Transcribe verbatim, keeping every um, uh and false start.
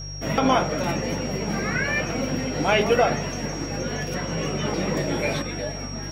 Ma itu dah.